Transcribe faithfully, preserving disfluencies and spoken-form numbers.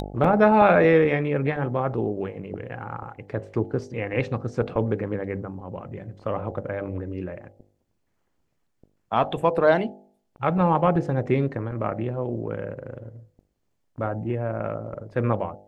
بعدها يعني رجعنا لبعض، ويعني بقى- كانت القصة يعني عشنا قصة حب جميلة جدا مع بعض يعني بصراحة، وكانت أيام جميلة يعني. قعدتوا فترة يعني؟ قعدنا مع بعض سنتين كمان بعديها، وبعديها سيبنا بعض.